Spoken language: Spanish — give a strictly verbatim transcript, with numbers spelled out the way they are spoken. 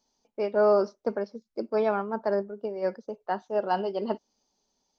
Pero ¿te parece si te puedo llamar más tarde porque veo que se está cerrando ya la